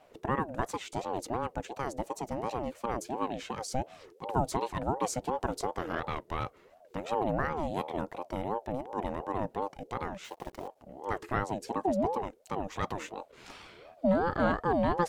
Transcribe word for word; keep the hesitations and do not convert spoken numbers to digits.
Pro rok dvacet čtyři nicméně počítá s deficitem veřejných financí ve výši asi dvě celá dvě procenta H D P, takže minimálně jedno kritérium plnit budeme, budeme plnit i ta další, pro ten nadcházející rok, respektive ten už letošní. No a, a nebo